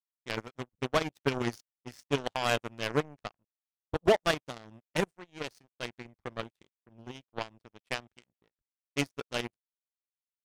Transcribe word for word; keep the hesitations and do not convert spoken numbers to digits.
you know, the, the wage bill is, is still higher than their income. But what they've done every year since they've been promoted from League One to the Championship is that they've